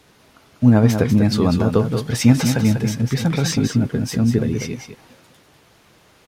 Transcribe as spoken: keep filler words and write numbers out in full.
Una vez terminen su mandato, los presidentes salientes empiezan a recibir una pensión vitalicia.